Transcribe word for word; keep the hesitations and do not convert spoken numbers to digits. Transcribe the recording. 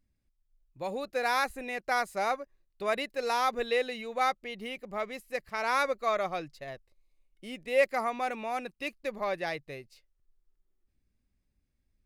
बहुत रास नेतासभ त्वरित लाभ लेल युवा पीढ़ीक भविष्य खराब कऽ रहल छथि। ई देखि हमर मन तिक्त भऽ जाइत अछि।